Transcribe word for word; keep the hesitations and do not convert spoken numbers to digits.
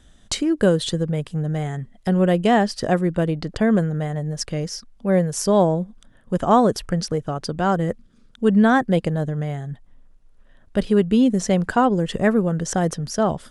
Two goes to the making the man, and what I guess to everybody determine the man in this case, wherein the soul, with all its princely thoughts about it, would not make another man, but he would be the same cobbler to everyone besides himself.